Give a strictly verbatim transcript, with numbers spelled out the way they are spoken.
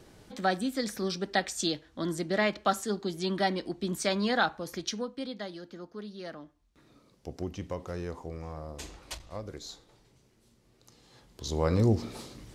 Водитель службы такси. Он забирает посылку с деньгами у пенсионера, после чего передает его курьеру. По пути, пока ехал на адрес, позвонил